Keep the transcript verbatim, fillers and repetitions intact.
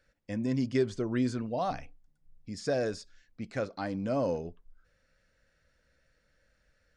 And then he gives the reason why. He says, because I know